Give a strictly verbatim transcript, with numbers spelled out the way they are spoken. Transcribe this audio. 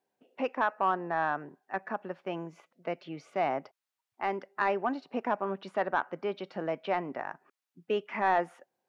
pick up on um, a couple of things that you said. And I wanted to pick up on what you said about the digital agenda, because